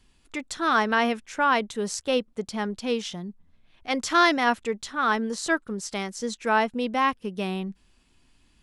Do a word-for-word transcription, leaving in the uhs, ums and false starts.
after time I have tried to escape the temptation, and time after time the circumstances drive me back again.